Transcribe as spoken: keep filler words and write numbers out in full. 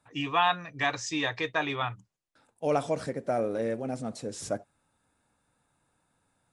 Iván García. ¿Qué tal, Iván? Hola, Jorge, ¿qué tal? Eh, buenas noches.